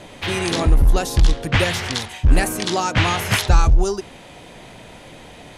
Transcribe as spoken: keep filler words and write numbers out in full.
Feeding on the flesh of a pedestrian. Nessie lock, monster stock, Willie.